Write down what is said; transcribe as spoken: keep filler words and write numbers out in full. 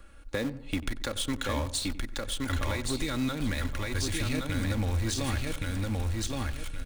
Then he picked up some cards. He picked up some and cards. Played with the unknown men. Played as if he had known them all his life. He had known them all his life.